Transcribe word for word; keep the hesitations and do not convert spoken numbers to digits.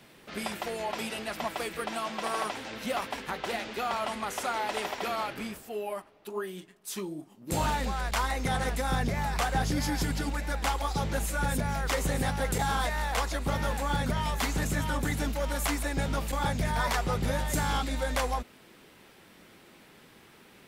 Before me, then that's my favorite number. Yeah, I got God on my side. If God be four, three, two, one. I ain't got a gun, but I shoot, shoot, shoot you with the power of the sun. Chasing after God, watch your brother run. Jesus is the reason for the season and the fun. I have a good time even though I'm